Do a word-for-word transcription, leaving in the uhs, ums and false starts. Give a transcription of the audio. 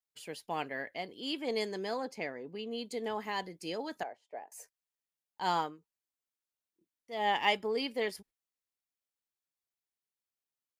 responder, and even in the military, we need to know how to deal with our stress. Um, the, I believe there's